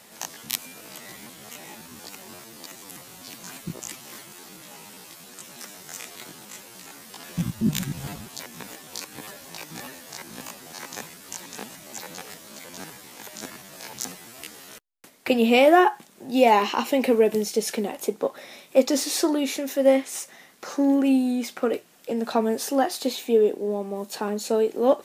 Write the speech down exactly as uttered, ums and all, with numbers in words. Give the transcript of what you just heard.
Can you hear that? Yeah, I think a ribbon's disconnected, but if there's a solution for this, please put it in the comments. Let's just view it one more time so it looks.